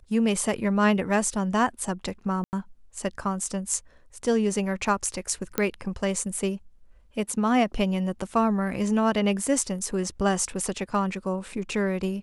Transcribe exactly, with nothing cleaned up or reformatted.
You may set your mind at rest on that subject, Mamma, said Constance, still using her chopsticks with great complacency. It's my opinion that the farmer is not in existence who is blessed with such a conjugal futurity.